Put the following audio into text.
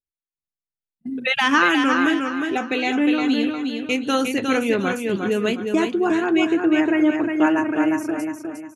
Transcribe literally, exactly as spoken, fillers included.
Ajá, normal, normal, la pelea no es lo mío. Entonces, pero mi mamá, sí, mi mamá, ya tú vas a ver que te voy a rayar por todas las redes sociales.